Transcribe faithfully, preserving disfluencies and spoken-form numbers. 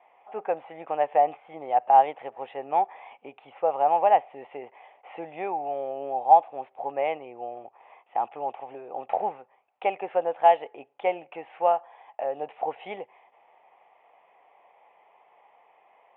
Un peu comme celui qu'on a fait à Annecy, mais à Paris très prochainement, et qui soit vraiment voilà ce, ce, ce lieu où on, on rentre, où on se promène, et où on, c'est un peu où on trouve, le, on trouve, quel que soit notre âge et quel que soit euh, notre profil,